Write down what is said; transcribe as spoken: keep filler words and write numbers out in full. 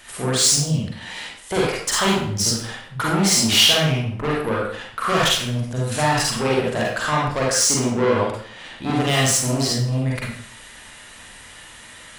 foreseen. Thick titans of greasy, shining brickwork crushed beneath the vast weight of that complex city world, even as these anemic